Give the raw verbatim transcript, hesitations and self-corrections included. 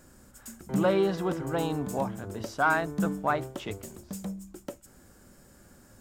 glazed with rainwater beside the white chickens.